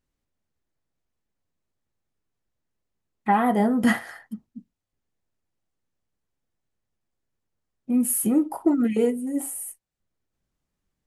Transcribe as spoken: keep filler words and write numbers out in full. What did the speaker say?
Caramba, em cinco meses.